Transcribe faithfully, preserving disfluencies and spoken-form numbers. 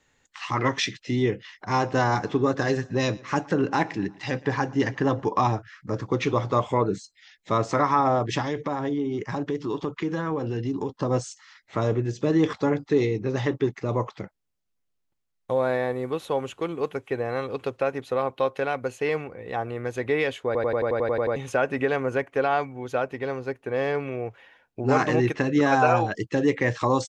تتحركش كتير، قاعدة طول الوقت عايزة تنام، حتى الأكل تحب حد يأكلها ببقها ما تاكلش لوحدها خالص. فصراحة مش عارف بقى هي هل بقية القطط كده ولا دي القطة بس. فبالنسبة لي اخترت إن أنا أحب الكلاب أكتر. هو يعني بص، هو مش كل القطط كده. يعني انا القطه بتاعتي بصراحه بتقعد تلعب، بس هي م- يعني مزاجيه شويه. ساعات يجي لها مزاج تلعب، وساعات يجي لها مزاج تنام و... لا وبرضه ممكن تبقى التانية لوحدها. التانية كانت خلاص